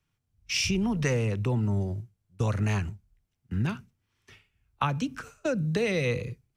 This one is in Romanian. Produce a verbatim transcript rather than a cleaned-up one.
și nu de domnul Dorneanu. Da? Adică de